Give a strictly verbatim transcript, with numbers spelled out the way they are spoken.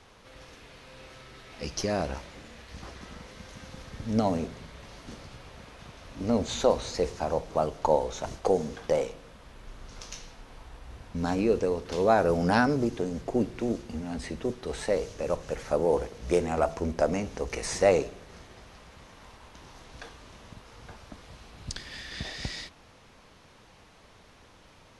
È chiaro? Noi non so se farò qualcosa con te, ma io devo trovare un ambito in cui tu innanzitutto sei, però per favore vieni all'appuntamento che sei.